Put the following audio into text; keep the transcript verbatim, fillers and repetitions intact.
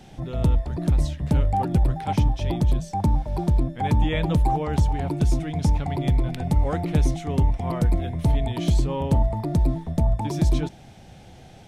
the percussion, or the percussion changes. And at the end, of course, we have the strings coming in and an orchestral part and finish. So this is just